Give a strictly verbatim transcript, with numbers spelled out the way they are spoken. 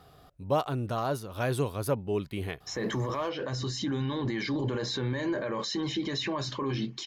बअंदाज़ ग़ैज़ व ग़ज़ब बोलती हैं। Cet ouvrage associe le nom des jours de la semaine à leur signification astrologique.